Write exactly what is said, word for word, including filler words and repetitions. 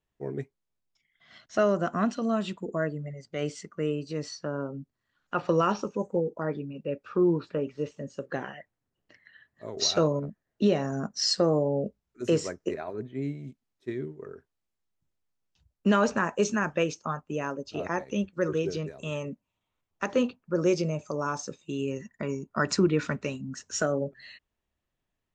for me? So the ontological argument is basically just um, a philosophical argument that proves the existence of God. Oh, wow. So yeah, so This is it's like it, theology too, or no, it's not. It's not based on theology. I okay, think there's no religion theology. and I think religion and philosophy is, are, are two different things. So